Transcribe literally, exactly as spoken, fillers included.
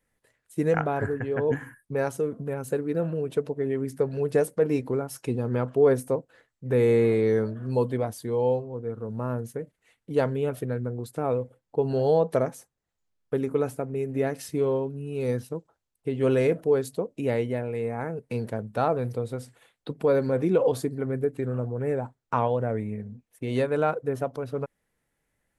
Sin embargo, Ah, yo me ha, su- me ha servido mucho porque yo he visto muchas películas que ya me ha puesto de motivación o de romance y a mí al final me han gustado, como otras películas también de acción y eso que yo le he puesto y a ella le han encantado. Entonces, tú puedes medirlo o simplemente tiene una moneda. Ahora bien, si ella es de, la, de esa persona